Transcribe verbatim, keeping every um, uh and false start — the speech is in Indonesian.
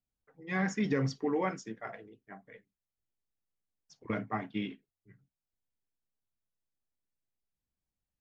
Nya sih jam sepuluhan sih Kak ini nyampe. Sepuluhan pagi.